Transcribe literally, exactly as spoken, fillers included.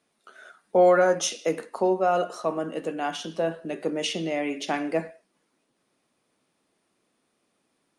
Óráid ag Comhairle Chumann Idirnáisiúnta na Coimisinéirí Teanga.